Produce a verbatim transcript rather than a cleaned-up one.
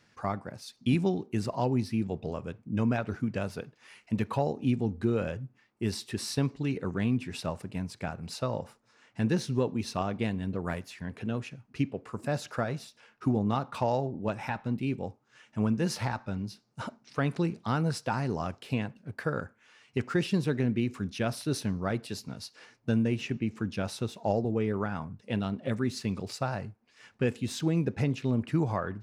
progress. Evil is always evil, beloved, no matter who does it. And to call evil good is to simply arrange yourself against God himself. And this is what we saw again in the riots here in Kenosha. People profess Christ who will not call what happened evil. And when this happens, frankly, honest dialogue can't occur. If Christians are going to be for justice and righteousness, then they should be for justice all the way around and on every single side. But if you swing the pendulum too hard,